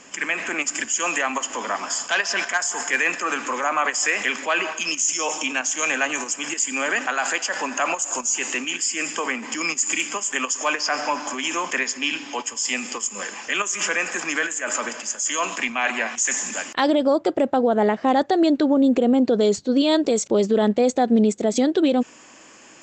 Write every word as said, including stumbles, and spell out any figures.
incremento en inscripción de ambos programas. Tal es el caso que dentro del programa A B C, el cual inició y nació en el año dos mil diecinueve, a la fecha contamos con siete mil ciento veintiuno inscritos, de los cuales han concluido tres mil ochocientos nueve, en los diferentes niveles de alfabetización primaria y secundaria. Agregó que Prepa Guadalajara también tuvo un incremento de estudiantes, pues durante esta administración tuvieron